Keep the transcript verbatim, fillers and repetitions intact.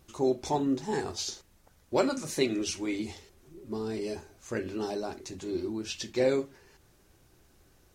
called Pond House. One of the things we, my uh, friend and I, liked to do was to go